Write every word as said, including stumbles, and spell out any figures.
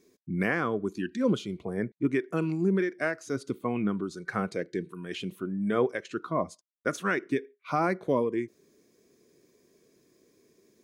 Now, with your Deal Machine plan, you'll get unlimited access to phone numbers and contact information for no extra cost. That's right, get high quality